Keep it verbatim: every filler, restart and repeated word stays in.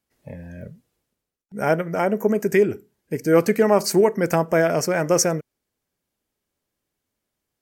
Eh, nej, de, nej, de kommer inte till. Jag tycker de har haft svårt med Tampa, alltså ända sedan